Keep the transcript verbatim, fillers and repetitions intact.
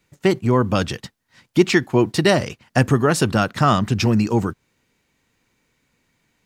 fit your budget. Get your quote today at Progressive dot com to join the over